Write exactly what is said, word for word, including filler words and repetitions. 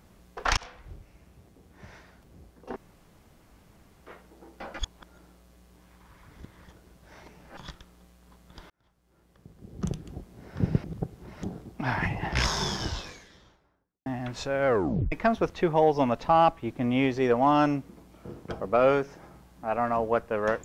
Alright. And so it comes with two holes on the top. You can use either one or both. I don't know what the